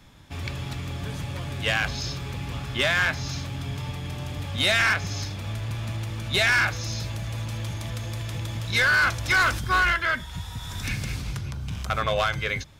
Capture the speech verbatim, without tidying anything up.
Yes. Yes. Yes. Yes. Yes. Yes. I don't know why I'm getting